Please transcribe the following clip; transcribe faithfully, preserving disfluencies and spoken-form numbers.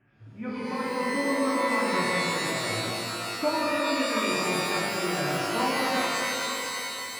Io vi porto solo una domanda. Cosa volete dire? Cosa?